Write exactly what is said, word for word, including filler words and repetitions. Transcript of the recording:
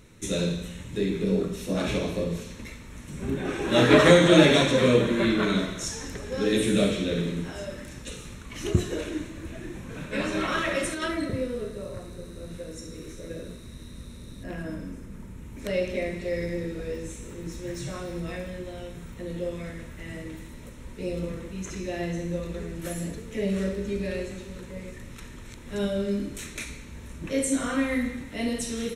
that they built Flash off of. Like the character that got to go be, you know, the introduction to everything. It's an honor. It's an honor to be able to go on the shows and be sort of um, play a character who is who's really strong and who I really love and adore, and being able to work with these two guys and go over and getting to work with you guys is really great. Um, it's an honor, and it's really